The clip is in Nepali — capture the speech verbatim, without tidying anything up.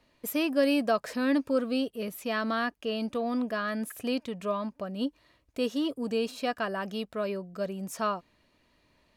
यसैगरी दक्षिणपूर्वी एसियामा केन्टोनगान स्लिट ड्रम पनि त्यही उद्देश्यका लागि प्रयोग गरिन्छ।